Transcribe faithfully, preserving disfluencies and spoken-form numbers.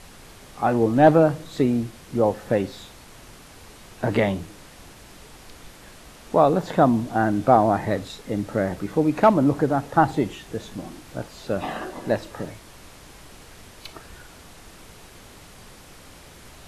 I will never see your face again. Well, let's come and bow our heads in prayer before we come and look at that passage this morning. Let's, uh, let's pray.